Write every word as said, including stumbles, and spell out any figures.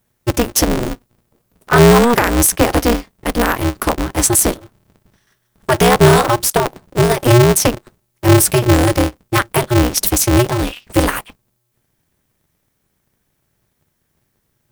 i digtamødet. Og nogle gange sker der det, at legen kommer af sig selv. Og det, at noget opstår ud af ingenting, er måske noget af det, jeg er allermest fascineret af ved leg.